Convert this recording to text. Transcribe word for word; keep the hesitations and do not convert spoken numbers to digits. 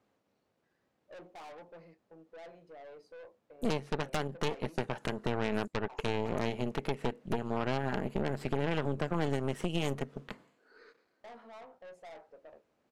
el pago pues es puntual y ya eso... Eh, eso es bastante, eso es bastante bueno, porque hay gente que se demora, que bueno, si quiere me lo junta con el del mes siguiente, porque... Ajá, exacto, para